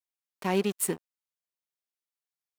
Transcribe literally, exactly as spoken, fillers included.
対立。